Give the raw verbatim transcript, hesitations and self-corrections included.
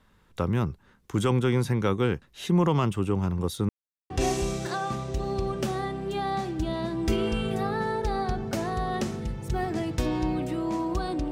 다면 부정적인 생각을 힘으로만 조종하는 것은